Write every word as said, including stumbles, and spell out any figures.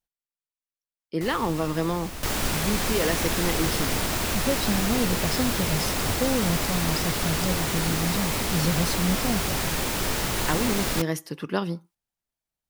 Et là, on va vraiment goûter à la sakina ultime. En fait, finalement, il y a des personnes qui restent trop longtemps dans cette phase-là du périnatale. Ils y restent longtemps, en fait. Ah oui, oui, ils restent toute leur vie.